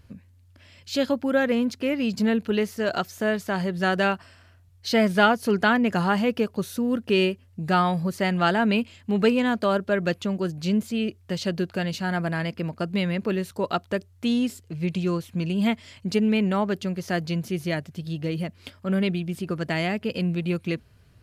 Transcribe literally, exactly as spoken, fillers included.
Sheikhupura range के regional police अफसर साहिबजादा शहजाद सुल्तान ने कहा है कि कसूर के गांव हुसैनवाला में मुबैना तौर पर बच्चों को जिनसी तशद्दुद का निशाना बनाने के मुकदमे में पुलिस को अब तक तीस वीडियोस मिली हैं जिनमें नौ बच्चों के साथ जिनसी ज़्यादती की गई है। उन्होंने बीबीसी को बताया कि इन वीडियो क्लिप